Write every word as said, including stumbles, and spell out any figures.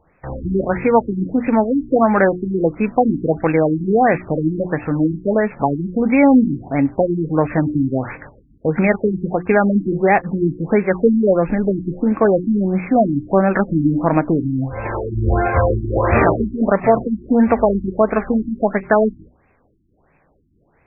Y recibo con muchísimo gusto en nombre de todo el equipo Metrópoli al Día, esperando que su miércoles vaya fluyendo en todos los sentidos. Es miércoles, efectivamente, ya dieciséis de julio de dos mil veinticinco y aquí iniciamos con el resumen informativo. Se reportan ciento cuarenta y cuatro finques afectados